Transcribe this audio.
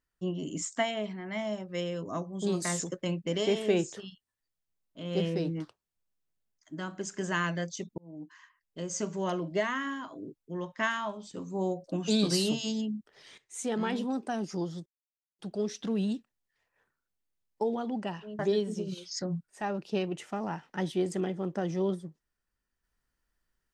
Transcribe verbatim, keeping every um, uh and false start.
externa, né, ver alguns locais que Isso, eu tenho interesse, perfeito. eh, Perfeito. dar uma pesquisada, tipo, eh, se eu vou alugar o o local, se eu vou Isso. construir, Se é mais né. vantajoso tu construir ou alugar. Tem que fazer tudo Vezes, isso. sabe o que eu vou te falar? Às vezes é mais vantajoso